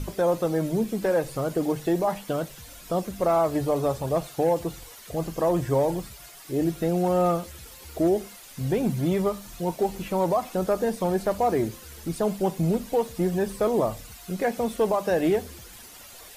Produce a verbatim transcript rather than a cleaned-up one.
Uma tela também muito interessante, eu gostei bastante, tanto para a visualização das fotos quanto para os jogos. Ele tem uma cor bem viva, uma cor que chama bastante a atenção nesse aparelho. Isso é um ponto muito positivo nesse celular. Em questão de sua bateria,